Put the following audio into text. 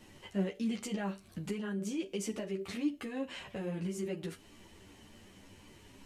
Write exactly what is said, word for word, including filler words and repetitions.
Euh, il était là dès lundi et c'est avec lui que euh, les évêques de